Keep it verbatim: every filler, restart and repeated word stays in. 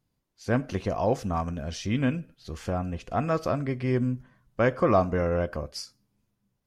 Sämtliche Aufnahmen erschienen, sofern nicht anders angegeben, bei Columbia Records.